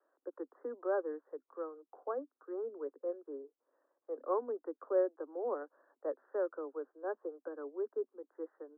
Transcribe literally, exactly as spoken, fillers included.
but the two brothers had grown quite green with envy, and only declared the more that Ferko was nothing but a wicked magician